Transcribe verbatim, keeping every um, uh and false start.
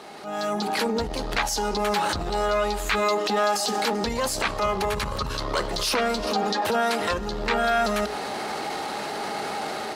We can make it possible. Put all your focus, you can be unstoppable. Like a train through the pain and the rain.